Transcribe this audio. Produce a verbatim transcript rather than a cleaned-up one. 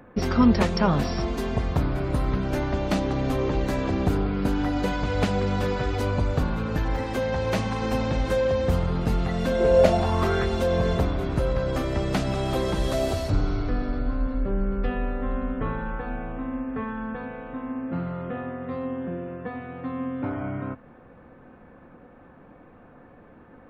Please contact us.